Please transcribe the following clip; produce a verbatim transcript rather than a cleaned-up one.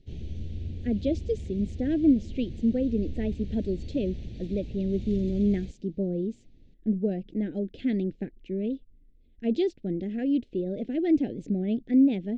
I'd just as soon starve in the streets and wade in its icy puddles too, as live here with you and your nasty boys, and work in that old canning factory. I just wonder how you'd feel if I went out this morning and never,